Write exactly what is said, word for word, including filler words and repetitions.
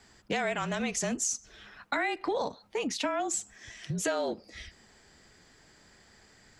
Yeah, right on. That makes sense. All right, cool. Thanks, Charles. So